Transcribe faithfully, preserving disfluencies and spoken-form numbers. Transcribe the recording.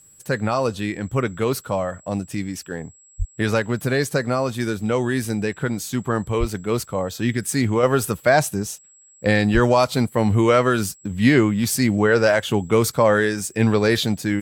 technology and put a ghost car on the T V screen. He was like, with today's technology, there's no reason they couldn't superimpose a ghost car. So you could see whoever's the fastest, and you're watching from whoever's view, you see where the actual ghost car is in relation to